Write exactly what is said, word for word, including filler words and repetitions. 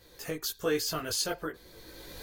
takes place on a separate